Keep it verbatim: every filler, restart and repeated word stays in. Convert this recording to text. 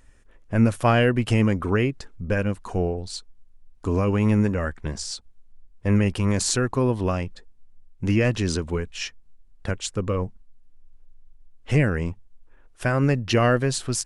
and the fire became a great bed of coals, glowing in the darkness, and making a circle of light, the edges of which touched the boat. Harry found that Jarvis was